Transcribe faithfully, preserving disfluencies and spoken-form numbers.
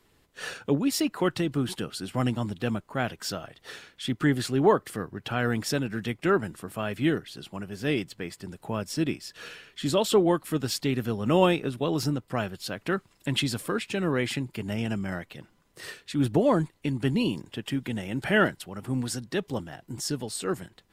We see Corte Bustos is running on the Democratic side. She previously worked for retiring Senator Dick Durbin for five years as one of his aides based in the Quad Cities. She's also worked for the state of Illinois as well as in the private sector, and she's a first-generation Ghanaian American. She was born in Benin to two Ghanaian parents, one of whom was a diplomat and civil servant.